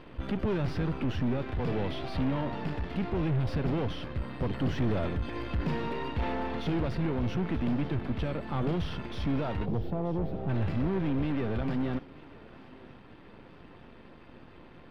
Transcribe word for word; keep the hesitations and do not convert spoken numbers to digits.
¿Qué puede hacer tu ciudad por vos? Sino, ¿qué podés hacer vos por tu ciudad? Soy Basilio Gonzú, que te invito a escuchar A Voz Ciudad los sábados a las nueve y media de la mañana.